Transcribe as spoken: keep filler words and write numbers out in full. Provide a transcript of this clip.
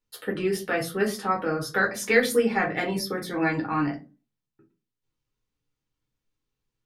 produced by Swiss Topo scar- scarcely have any Switzerland on it.